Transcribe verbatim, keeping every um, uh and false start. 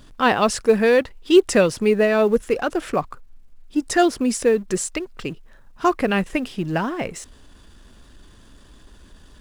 I ask the herd. He tells me they are with the other flock. He tells me so distinctly. How can I think he lies?"